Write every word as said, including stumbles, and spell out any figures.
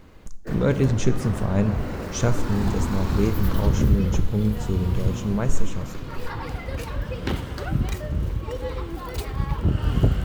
Im örtlichen Schützenverein schafften dessen Athleten auch schon den Sprung zu den deutschen Meisterschaften.